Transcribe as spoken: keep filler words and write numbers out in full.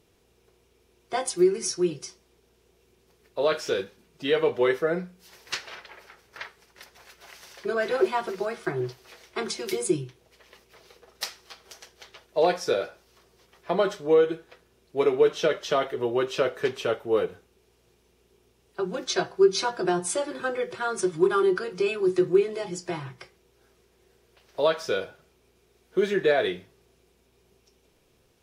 That's really sweet. Alexa, do you have a boyfriend? No, I don't have a boyfriend. I'm too busy. Alexa, how much wood would a woodchuck chuck if a woodchuck could chuck wood? A woodchuck would chuck about seven hundred pounds of wood on a good day with the wind at his back. Alexa, who's your daddy?